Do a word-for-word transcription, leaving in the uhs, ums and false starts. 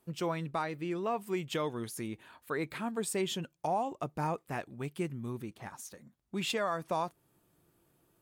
I'm joined by the lovely Joe Rusi for a conversation all about that Wicked movie casting. We share our thoughts